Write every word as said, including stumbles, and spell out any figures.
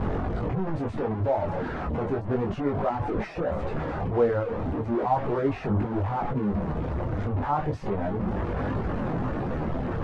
So humans are still involved, but there's been a geographic shift where the operation will be happening in Pakistan